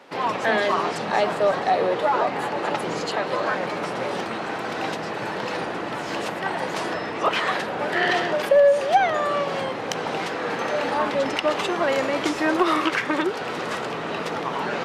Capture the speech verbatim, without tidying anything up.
And I thought I would walk from this chapel. So yeah! I'm going to walk to Royal, making through a walk.